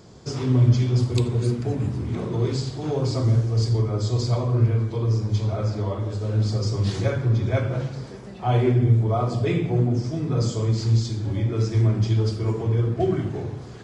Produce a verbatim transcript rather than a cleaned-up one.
E mantidas pelo poder público. E o dois, o orçamento da Seguridade Social, abrangendo todas as entidades e órgãos da administração direta e indireta a ele vinculados, bem como fundações instituídas e mantidas pelo poder público.